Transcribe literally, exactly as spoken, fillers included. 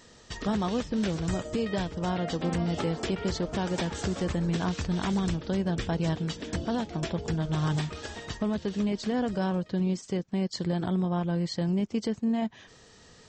Mama قسم لونما بيدات وارد قولون دير كيف لسو كاقدك سوتة من أفتن أمان وطيدا فريارن فذاتلم تلقنا نعانا Hurmatly dinleyiciler, Garut Üniversitetiне geçirilen alma varlığı işlerinin neticesinde